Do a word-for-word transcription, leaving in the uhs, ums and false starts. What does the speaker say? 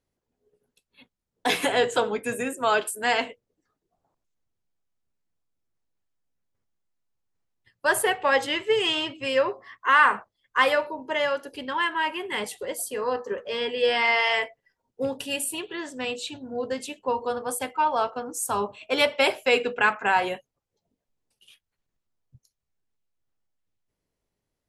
São muitos esmaltes, né? Você pode vir, viu? Ah, aí eu comprei outro que não é magnético. Esse outro, ele é um que simplesmente muda de cor quando você coloca no sol. Ele é perfeito para praia.